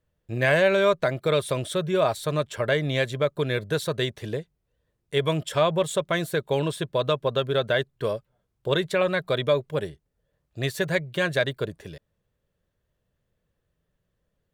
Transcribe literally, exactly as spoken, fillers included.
ନ୍ୟାୟାଳୟ ତାଙ୍କର ସଂସଦୀୟ ଆସନ ଛଡ଼ାଇ ନିଆଯିବାକୁ ନିର୍ଦ୍ଦେଶ ଦେଇଥିଲେ ଏବଂ ଛଅ ବର୍ଷ ପାଇଁ ସେ କୌଣସି ପଦପଦବୀର ଦାୟିତ୍ୱ ପରିଚାଳନା କରିବା ଉପରେ ନିଷେଧାଜ୍ଞା ଜାରି କରିଥିଲେ ।